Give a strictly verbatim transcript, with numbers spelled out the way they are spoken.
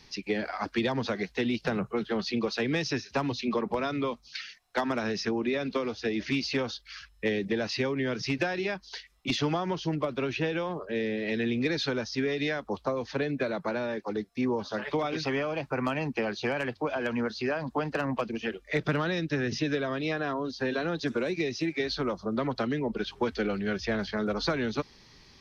así que aspiramos a que esté lista en los próximos cinco o seis meses. Estamos incorporando cámaras de seguridad en todos los edificios eh, de la ciudad universitaria y sumamos un patrullero eh, en el ingreso de la Siberia, apostado frente a la parada de colectivos actual. Lo que se ve ahora es permanente, al llegar a la, a la universidad encuentran un patrullero. Es permanente, de siete de la mañana a once de la noche, pero hay que decir que eso lo afrontamos también con presupuesto de la Universidad Nacional de Rosario. Nosotros